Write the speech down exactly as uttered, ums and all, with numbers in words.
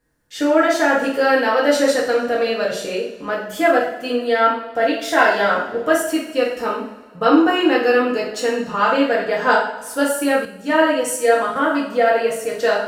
षोडशाधिक नवदशशतं तमे वर्षे मध्यवर्तिन्यां परीक्षायाम् उपस्थित्यर्थं बम्बई नगरं गच्छन् भावेवर्यः स्वस्य विद्यालयस्य महाविद्यालयस्य च